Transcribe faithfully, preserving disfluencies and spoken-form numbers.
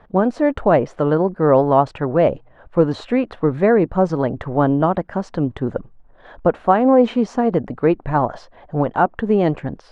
Once or twice the little girl lost her way, for the streets were very puzzling to one not accustomed to them. But finally she sighted the great palace, and went up to the entrance.